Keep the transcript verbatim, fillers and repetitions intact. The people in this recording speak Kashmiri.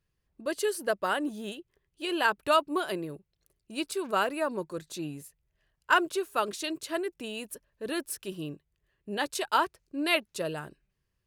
بہٕ چھُس دپان یی یہِ لیپ ٹاپ مہ أنِو یہِ چھُ واریاہ موٚکُر چیٖز امچہِ فنٛگشن چھنہٕ تیٖژ رٕژ کہیٖنۍ نہ چھِ اتھ نٮ۪ٹ چلان۔